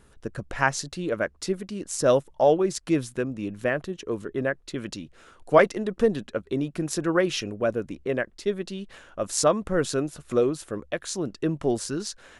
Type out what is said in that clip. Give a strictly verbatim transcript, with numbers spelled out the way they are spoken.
The capacity of activity itself always gives them the advantage over inactivity, quite independent of any consideration whether the inactivity of some persons flows from excellent impulses,